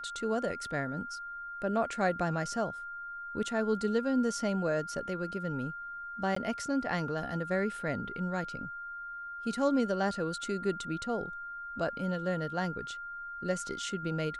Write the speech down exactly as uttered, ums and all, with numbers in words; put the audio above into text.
conduct two other experiments, but not tried by myself, which I will deliver in the same words that they were given me, by an excellent angler and a very friend in writing. He told me the latter was too good to be told, but in a learned language, lest it should be made